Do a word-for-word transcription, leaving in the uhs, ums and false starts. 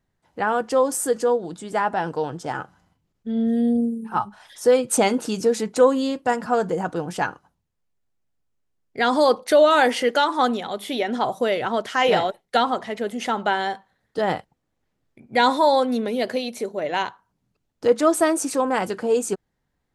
然后周四周五居家办公这样。好，嗯，所以前提就是周一 bank holiday 他不用上。然后周二是刚好你要去研讨会，然后他也对要刚好开车去上班，对然后你们也可以一起回来。对，周三其实我们俩就可以一起。